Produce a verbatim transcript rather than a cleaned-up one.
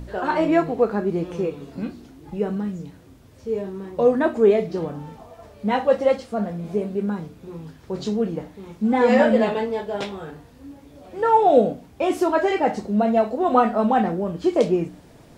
Ah, ebyokukwe kabireke. Yamanya. Yamanya. Olunaku yajja wano. Nakwatira kifaananyi nze manyi. Okiwulira. N'amanya ga mwana. No, ensonga teri kati kumanya kuba omwana omwana wono kitegeeza.